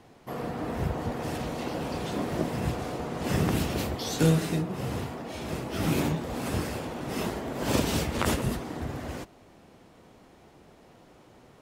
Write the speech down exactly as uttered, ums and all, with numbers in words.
Sophie.